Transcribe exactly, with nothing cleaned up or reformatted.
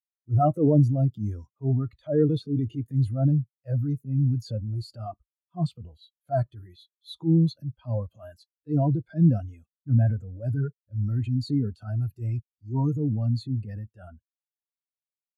Without the ones like you, who work tirelessly to keep things running, everything would suddenly stop. Hospitals, factories, schools, and power plants, they all depend on you. No matter the weather, emergency, or time of day, you're the ones who get it done.